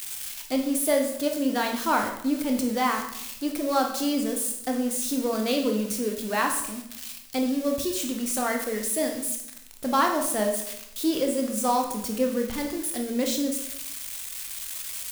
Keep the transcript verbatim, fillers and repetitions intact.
And he says, give me thine heart. You can do that. You can love Jesus. At least he will enable you to if you ask him. And he will teach you to be sorry for your sins. The Bible says he is exalted to give repentance and remission of